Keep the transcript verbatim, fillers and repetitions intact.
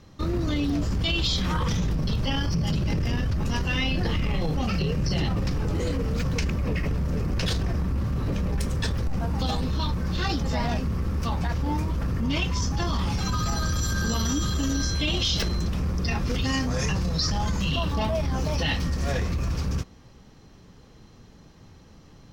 Online station. Kita tadi akan mengarai Hong Liujian. Gonghok Haijian, Gongfu. Next stop, Wangfu Station. Kapulan Amusani, Gongfu.